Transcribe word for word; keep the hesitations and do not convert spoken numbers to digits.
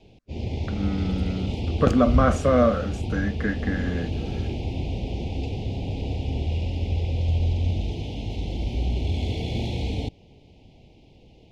mm, pues la masa este, que, que